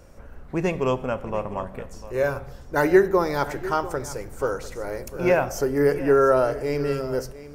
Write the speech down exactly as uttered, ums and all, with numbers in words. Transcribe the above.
we think will open up a lot of markets. Yeah. Now you're going after conferencing first, right? right? Yeah. So you're, you're uh, aiming this